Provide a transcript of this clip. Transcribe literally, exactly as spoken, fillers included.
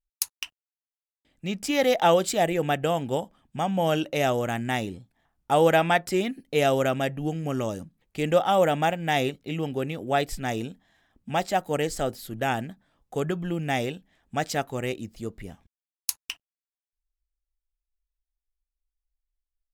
Nitiere aoche ariyo madongo mamol e aora Nile. Aora matin e aora maduong' moloyo, kendo aora mar Nile iluongo ni White Nile machakore South Sudan kod Blue Nile machakore Ethiopia.